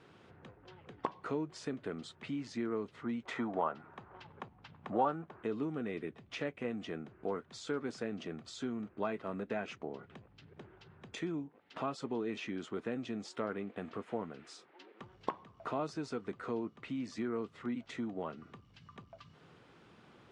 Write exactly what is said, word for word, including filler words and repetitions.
Code symptoms P zero three two one. one. Illuminated check engine or service engine soon light on the dashboard. two. Possible issues with engine starting and performance. Causes of the code P zero three two one.